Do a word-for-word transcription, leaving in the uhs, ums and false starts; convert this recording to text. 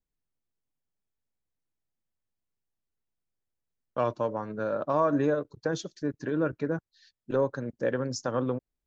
اه طبعا ده اه اللي هي كنت انا شفت التريلر كده، اللي هو كان تقريبا استغلوا